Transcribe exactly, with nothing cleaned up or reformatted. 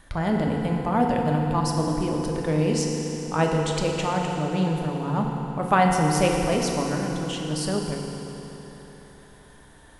planned anything farther than a possible appeal to the Greys, either to take charge of Loreen for a while, or find some safe place for her until she was sober.